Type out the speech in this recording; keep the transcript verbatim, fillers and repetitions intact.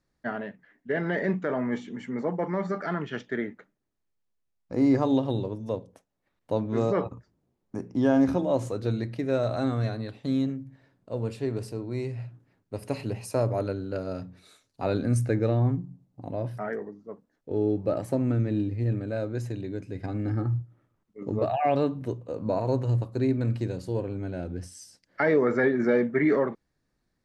يعني لان انت لو مش مش مظبط نفسك انا مش هشتريك. اي هلا هلا بالضبط. طب آه، بالظبط. يعني خلاص أجل كذا، أنا يعني الحين أول شيء بسويه بفتح لي حساب على ال على الإنستغرام، عرفت؟ ايوه بالظبط. وبأصمم اللي هي الملابس اللي قلت لك عنها، بالظبط. وبأعرض بعرضها تقريبا كذا صور الملابس. ايوه زي زي بري اوردر.